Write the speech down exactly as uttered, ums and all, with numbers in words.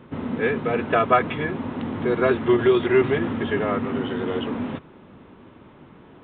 eh, per tabac, terras velodrome, que será, no sé si será eso.